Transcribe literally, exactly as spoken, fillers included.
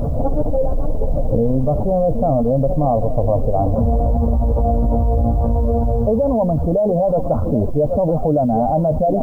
البقية بس بعدين بس ما أعرف التفاصيل عنها. إذن ومن خلال هذا التحقيق يتضح لنا أن تاريخ